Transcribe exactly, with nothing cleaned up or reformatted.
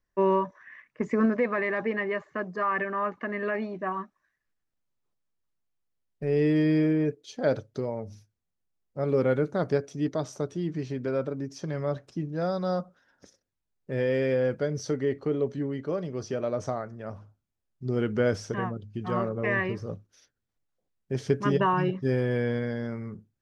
che secondo te vale la pena di assaggiare una volta nella vita? E certo, allora in realtà piatti di pasta tipici della tradizione marchigiana, eh, penso che quello più iconico sia la lasagna, dovrebbe essere Ah, ah, marchigiana da quanto ok, so. ma dai. Effettivamente,